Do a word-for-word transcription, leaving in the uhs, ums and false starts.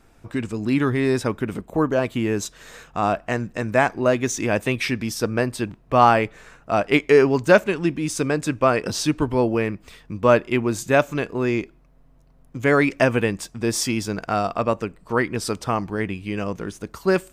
good of a leader he is, how good of a quarterback he is, uh, and and that legacy I think should be cemented by. Uh, it, it will definitely be cemented by a Super Bowl win, but it was definitely very evident this season uh, about the greatness of Tom Brady. You know, there's the cliff